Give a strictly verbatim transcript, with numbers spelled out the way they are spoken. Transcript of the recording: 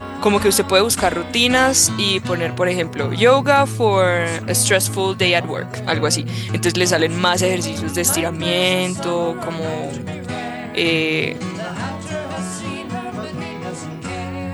como que usted puede buscar rutinas y poner, por ejemplo, yoga for a stressful day at work, algo así. Entonces le salen más ejercicios de estiramiento, como... Eh,